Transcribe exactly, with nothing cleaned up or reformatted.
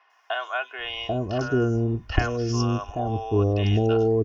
I'm agreeing. I'm agreeing. Time for more